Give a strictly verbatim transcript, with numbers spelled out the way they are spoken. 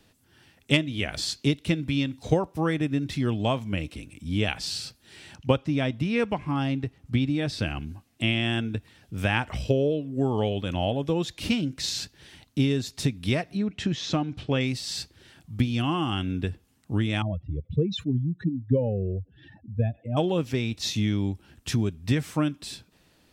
And yes, it can be incorporated into your lovemaking, yes. But the idea behind B D S M and that whole world and all of those kinks is to get you to some place beyond reality, a place where you can go that elevates you to a different